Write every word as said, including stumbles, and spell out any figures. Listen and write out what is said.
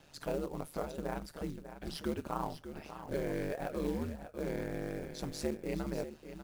skrevet under første verdenskrig, en skyttegrav øh, af Owen, øh, som selv ender med at